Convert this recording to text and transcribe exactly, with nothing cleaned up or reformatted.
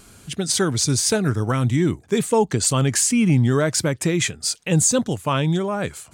Management services centered around you. They focus on exceeding your expectations and simplifying your life.